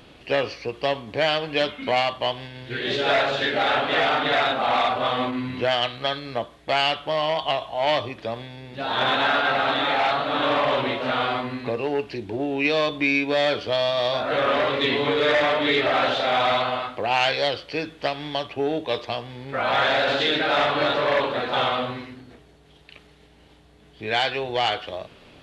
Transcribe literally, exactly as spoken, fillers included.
सुतभ्यां यत् पापं जानन्न पात्मा अहितं करोति भूय विवश प्रायश्चित्तं अथो कथम। राजोवाच